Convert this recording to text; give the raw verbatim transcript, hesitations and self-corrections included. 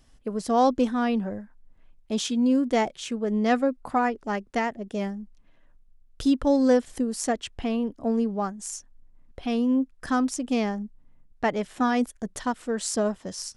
It was all behind her, and she knew that she would never cry like that again. People live through such pain only once. Pain comes again, but it finds a tougher surface.